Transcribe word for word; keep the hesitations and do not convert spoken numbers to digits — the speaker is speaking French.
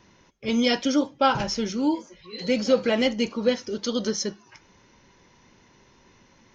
Il n'y a toujours pas, à ce jour, d'exoplanète découverte autour de cette